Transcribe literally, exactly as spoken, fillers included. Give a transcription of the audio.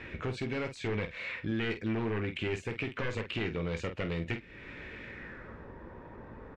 in considerazione le loro richieste. Che cosa chiedono esattamente?